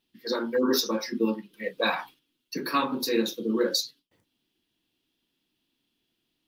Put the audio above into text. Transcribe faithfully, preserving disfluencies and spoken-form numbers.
because I'm nervous about your ability to pay it back, to compensate us for the risk.